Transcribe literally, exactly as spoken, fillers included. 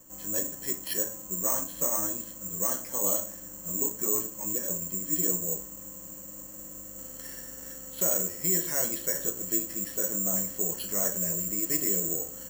to make the picture the right size and the right colour and look good on your L E D video wall. So here's how you set up a V P seven ninety-four to drive an L E D video wall.